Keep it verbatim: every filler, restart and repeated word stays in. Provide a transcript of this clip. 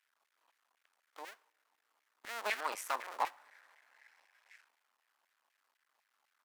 또 외모 있어 뭔가?